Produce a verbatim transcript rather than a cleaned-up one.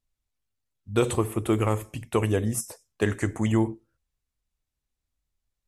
D'autres photographes pictorialistes, tels que Pouillot.